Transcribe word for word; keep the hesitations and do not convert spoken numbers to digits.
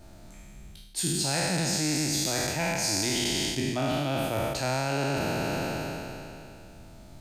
Zurzeit sehen Sie zwei Kerzenlicht mit manchmal fatalen